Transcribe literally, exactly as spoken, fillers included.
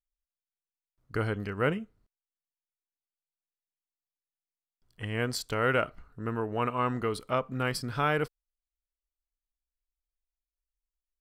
Go ahead and get ready. And start up. Remember, one arm goes up nice and high to